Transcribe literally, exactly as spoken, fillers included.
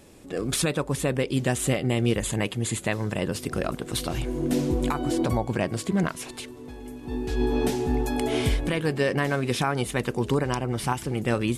sve to oko sebe i da se ne mire sa nekim sistemom vrednosti koji ovde postoji. Ako se to mogu vrednostima nazvati. Pregled najnovih dešavanja iz sveta kulture, naravno sastavni deo vizije